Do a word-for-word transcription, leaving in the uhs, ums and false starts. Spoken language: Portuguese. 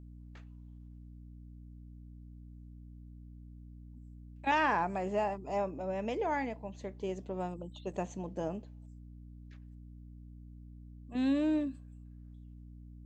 Ah, mas é, é, é melhor, né? Com certeza, provavelmente você tá se mudando. Hum,